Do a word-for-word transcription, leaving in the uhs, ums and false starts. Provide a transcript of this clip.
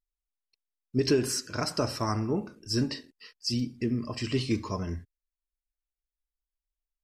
Mittels Rasterfahndung sind sie ihm auf die Schliche gekommen.